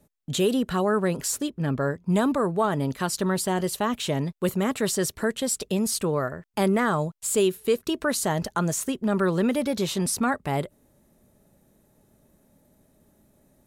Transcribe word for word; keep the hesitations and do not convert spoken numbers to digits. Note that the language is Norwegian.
J D Power ranks Sleep Number number one in customer satisfaction with mattresses purchased in-store. And now, save fifty percent on the Sleep Number Limited Edition Smart Bed.